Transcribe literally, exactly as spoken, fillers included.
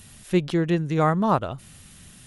figured in the Armada.